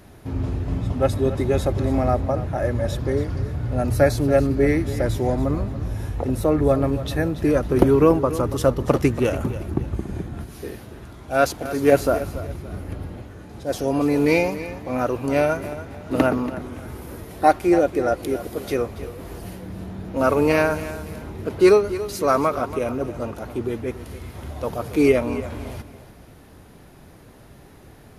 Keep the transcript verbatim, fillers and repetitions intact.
sebelas dua tiga satu lima delapan H M S P dengan size sembilan B, size woman, insole dua puluh enam sentimeter atau Euro empat ratus sebelas per tiga. Nah, seperti biasa, size woman ini pengaruhnya dengan kaki laki-laki itu kecil. Pengaruhnya kecil selama kaki Anda bukan kaki bebek atau kaki yang